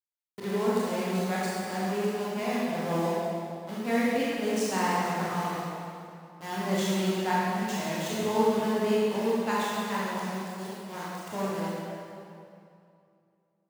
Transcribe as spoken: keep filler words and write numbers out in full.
The Lord's name rests on the prepared the bowl and carried a big lace bag on her arm. And as she leaned back in her chair, she pulled one of the big old-fashioned talismans that the glass for them.